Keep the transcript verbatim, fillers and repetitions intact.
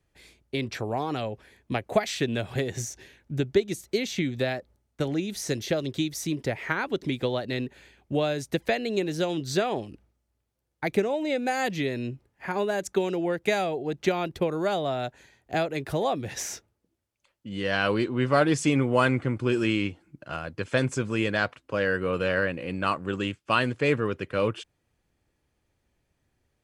in Toronto. My question, though, is the biggest issue that the Leafs and Sheldon Keefe seemed to have with Mikko Lehtonen was defending in his own zone. I can only imagine how that's going to work out with John Tortorella out in Columbus. Yeah, we, we've already seen one completely uh, defensively inept player go there and, and not really find the favor with the coach.